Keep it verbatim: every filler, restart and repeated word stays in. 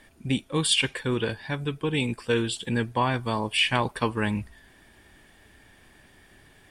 The ostracoda have the body enclosed in a bivalve shell covering.